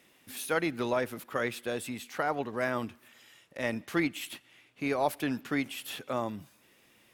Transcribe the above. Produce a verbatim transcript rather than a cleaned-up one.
studied the life of Christ as he's traveled around and preached. He often preached um,